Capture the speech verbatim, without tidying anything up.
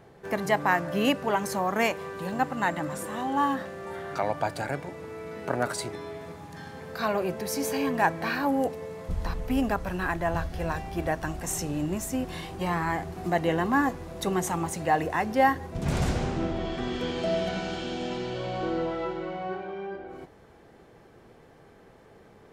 Kerja pagi, pulang sore, dia nggak pernah ada masalah. Kalau pacarnya, Bu, pernah kesini? Kalau itu sih saya nggak tahu. Tapi nggak pernah ada laki-laki datang ke sini sih. Ya Mbak Della mah cuma sama si Gali aja.